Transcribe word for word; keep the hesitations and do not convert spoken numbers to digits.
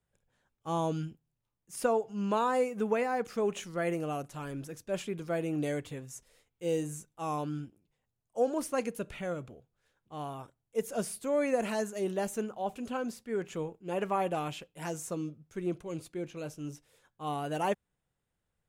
Um, so my the way I approach writing a lot of times, especially the writing narratives, is um, almost like it's a parable. Uh, it's a story that has a lesson, oftentimes spiritual. Night of Iaddash has some pretty important spiritual lessons uh, that I